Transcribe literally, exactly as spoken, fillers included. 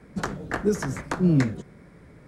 This is... Mm.